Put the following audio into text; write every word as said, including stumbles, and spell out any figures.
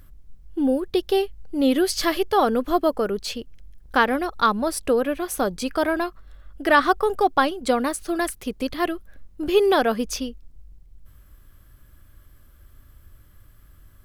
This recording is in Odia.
ମୁଁ ଟିକେ ନିରୁତ୍ସାହିତ ଅନୁଭବ କରୁଛି, କାରଣ ଆମ ଷ୍ଟୋର୍‌ର ସଜ୍ଜୀକରଣ ଗ୍ରାହକଙ୍କ ପାଇଁ ଜଣାଶୁଣା ସ୍ଥିତିଠାରୁ ଭିନ୍ନ ରହିଛି।